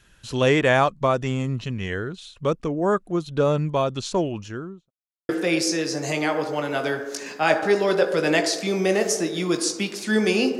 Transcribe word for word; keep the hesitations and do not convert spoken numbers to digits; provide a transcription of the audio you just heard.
It was laid out by the engineers, but the work was done by the soldiers. Faces and hang out with one another. I pray, Lord, that for the next few minutes that you would speak through me.